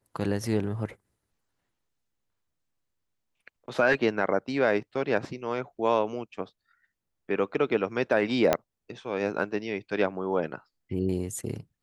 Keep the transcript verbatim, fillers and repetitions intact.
¿Cuál ha sido el mejor? O sea, que en narrativa de historia así no he jugado muchos, pero creo que los Metal Gear, eso han tenido historias muy buenas. Sí, sí.